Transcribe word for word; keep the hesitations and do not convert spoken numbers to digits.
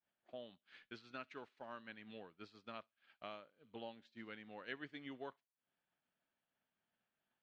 home. This is not your farm anymore. This is not uh, belongs to you anymore. Everything you work